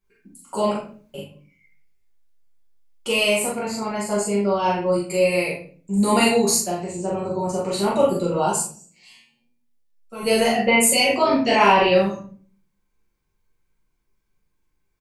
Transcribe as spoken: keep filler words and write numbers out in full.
Come que esa persona está haciendo algo y que no me gusta que estés hablando con esa persona porque tú lo haces. Porque de, de ser contrario,